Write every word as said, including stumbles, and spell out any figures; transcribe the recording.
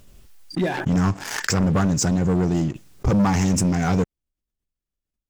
Yeah. You know, because I'm abundance. I never really put my hands in my other